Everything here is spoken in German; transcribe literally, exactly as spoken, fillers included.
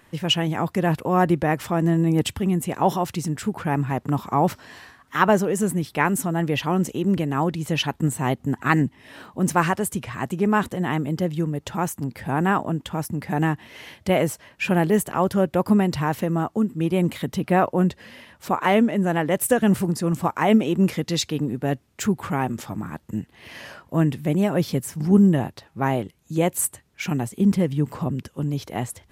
Sich wahrscheinlich auch gedacht, oh, die Bergfreundinnen, jetzt springen sie auch auf diesen True-Crime-Hype noch auf. Aber so ist es nicht ganz, sondern wir schauen uns eben genau diese Schattenseiten an. Und zwar hat es die Kathi gemacht in einem Interview mit Thorsten Körner. Und Thorsten Körner, der ist Journalist, Autor, Dokumentarfilmer und Medienkritiker und vor allem in seiner letzteren Funktion vor allem eben kritisch gegenüber True-Crime-Formaten. Und wenn ihr euch jetzt wundert, weil jetzt schon das Interview kommt und nicht erst